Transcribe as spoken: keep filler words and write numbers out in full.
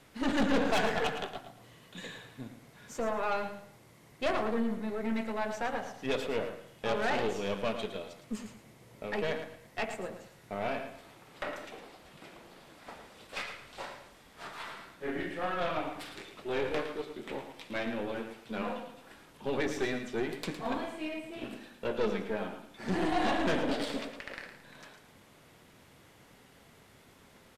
So, uh, yeah, we're gonna, we're gonna make a lot of sawdust. Yes, we are. Absolutely, right. A bunch of dust. Okay. Excellent. All right. Have you turned on a lathe like this before? Manual lathe? No. Only C N C? Only C N C. That doesn't count.